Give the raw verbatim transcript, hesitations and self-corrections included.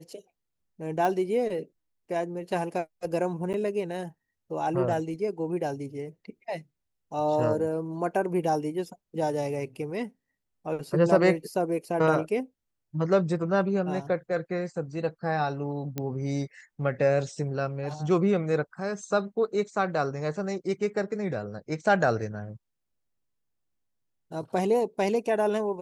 मिर्च डाल दीजिए। प्याज मिर्चा हल्का गर्म होने लगे ना, तो आलू हाँ। डाल दीजिए, गोभी डाल दीजिए, ठीक है। अच्छा। और मटर भी डाल दीजिए, सब कुछ आ जाएगा एक के में। और अच्छा, शिमला सब एक मिर्च सब एक साथ डाल के। मतलब जितना भी हमने हाँ कट करके सब्जी रखा है, आलू, गोभी, मटर, शिमला मिर्च, हाँ जो भी हमने रखा है सबको एक साथ डाल देंगे? ऐसा नहीं, एक एक करके नहीं डालना, एक साथ डाल देना है? हाँ, पहले पहले क्या डालना है वो